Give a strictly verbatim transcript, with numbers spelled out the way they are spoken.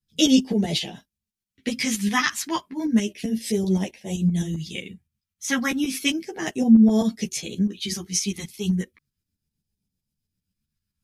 in equal measure, because that's what will make them feel like they know you. So when you think about your marketing, which is obviously the thing that